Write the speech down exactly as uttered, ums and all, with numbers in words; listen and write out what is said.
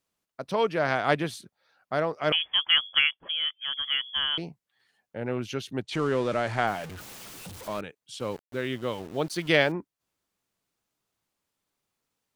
I told you I had I just I don't I don't and it was just material that I had on it. So there you go. Once again